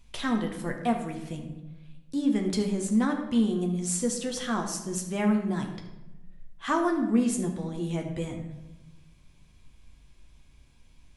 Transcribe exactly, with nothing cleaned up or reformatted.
counted for everything, even to his not being in his sister's house this very night. How unreasonable he had been!